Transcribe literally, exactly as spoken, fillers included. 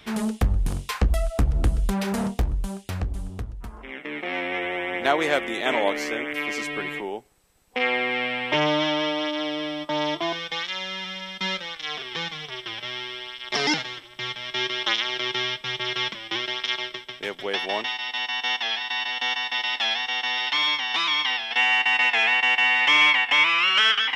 Now we have the analog synth. This is pretty cool. We have wave one.